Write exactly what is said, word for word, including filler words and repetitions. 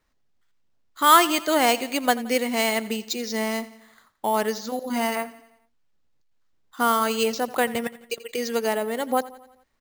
हाँ ये तो है, क्योंकि मंदिर है, बीचेस हैं और जू है। हाँ ये सब करने में, एक्टिविटीज वगैरह में ना बहुत